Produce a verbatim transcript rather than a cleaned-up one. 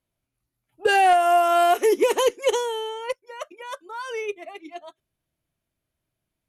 Bah, ya ya ya ya, Molly, ya ya.